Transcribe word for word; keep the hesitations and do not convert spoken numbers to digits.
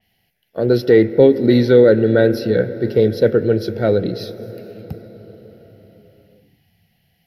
On this date, both Lezo and Numancia became separate municipalities.